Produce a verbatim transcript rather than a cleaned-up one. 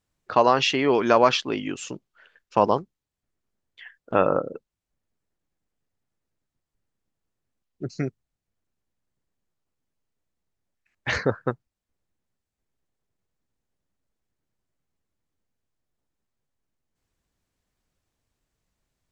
Kalan şeyi o lavaşla yiyorsun falan. Ee,